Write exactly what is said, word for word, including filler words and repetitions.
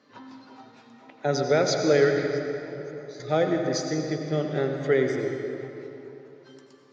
As a bass player, his highly distinctive tone and phrasing.